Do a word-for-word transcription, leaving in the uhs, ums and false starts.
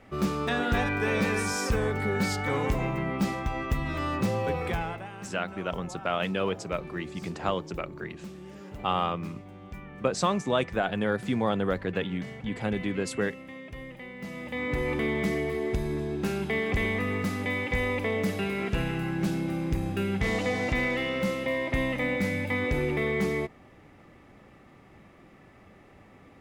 and let this circus go. But God, I exactly that one's about. I know it's about grief. You can tell it's about grief. Um, but songs like that, and there are a few more on the record that you you kind of do this where